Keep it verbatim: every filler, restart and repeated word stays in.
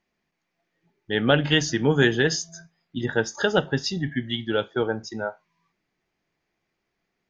Mais malgré ses mauvais gestes, il reste très apprécié du public de la Fiorentina.